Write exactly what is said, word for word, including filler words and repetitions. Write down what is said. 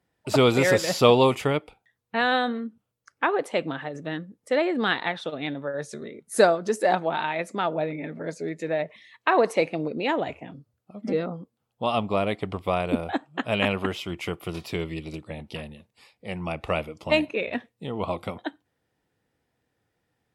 So is this a solo trip? Um, I would take my husband. Today is my actual anniversary. So just F Y I, it's my wedding anniversary today. I would take him with me. I like him. Okay. Yeah. Well, I'm glad I could provide a an anniversary trip for the two of you to the Grand Canyon in my private plane. Thank you. You're welcome.